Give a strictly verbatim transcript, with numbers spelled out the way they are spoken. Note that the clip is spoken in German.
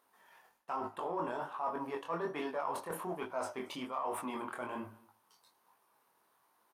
Dank Drohne haben wir tolle Bilder aus der Vogelperspektive aufnehmen können.